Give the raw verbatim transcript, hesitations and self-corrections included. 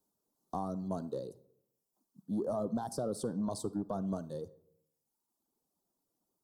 on Monday. Uh, max out a certain muscle group on Monday.